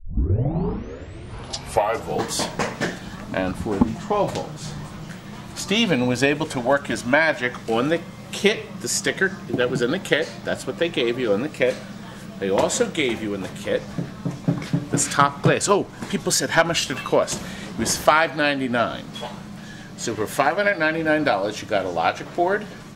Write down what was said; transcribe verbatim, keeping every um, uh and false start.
five volts and for the twelve volts. Stephen was able to work his magic on the kit, the sticker that was in the kit. That's what they gave you in the kit. They also gave you in the kit this top glass. Oh, people said, how much did it cost? It was five ninety-nine. So for five hundred ninety-nine dollars, you got a logic board,